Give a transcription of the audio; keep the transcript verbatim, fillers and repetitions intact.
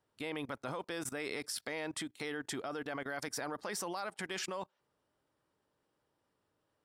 gaming, but the hope is they expand to cater to other demographics and replace a lot of traditional